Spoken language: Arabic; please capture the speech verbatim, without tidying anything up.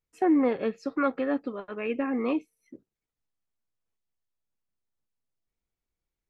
حاسة ان السخنة كده تبقى بعيدة عن الناس.